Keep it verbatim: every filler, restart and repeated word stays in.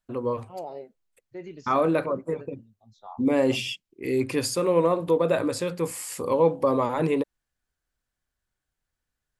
بقى اه يعني ابتدي هقول بالسهل لك وبعد كده أوديك. نبقى نصعب. ماشي. إيه، كريستيانو رونالدو بدأ مسيرته في أوروبا مع أنهي نادي؟